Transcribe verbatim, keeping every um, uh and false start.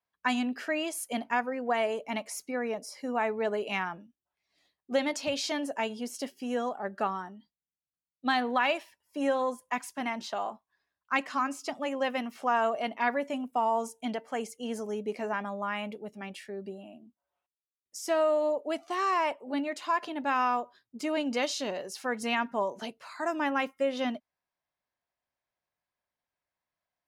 I increase in every way and experience who I really am. Limitations I used to feel are gone. My life feels exponential. I constantly live in flow and everything falls into place easily because I'm aligned with my true being. So with that, when you're talking about doing dishes, for example, like part of my life vision